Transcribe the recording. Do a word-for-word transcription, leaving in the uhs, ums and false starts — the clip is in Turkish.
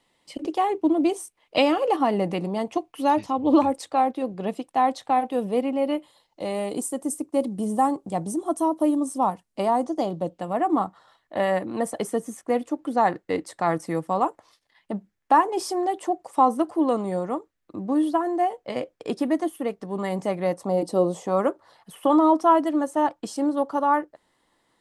Şimdi gel bunu biz A I ile halledelim. Yani çok güzel Kesinlikle. tablolar çıkartıyor, grafikler çıkartıyor, verileri, e, istatistikleri bizden, ya bizim hata payımız var. A I'da da elbette var ama e, mesela istatistikleri çok güzel e, çıkartıyor falan. E, Ben işimde çok fazla kullanıyorum. Bu yüzden de e, ekibe de sürekli bunu entegre etmeye çalışıyorum. Son altı aydır mesela işimiz o kadar